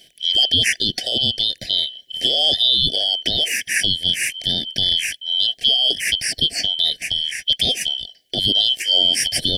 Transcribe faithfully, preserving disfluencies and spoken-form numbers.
Subscription boxes. Additionally, if you want full subscription